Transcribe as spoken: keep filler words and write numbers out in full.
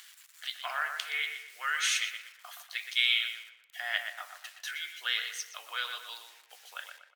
The arcade version of the game had up to three players available for play.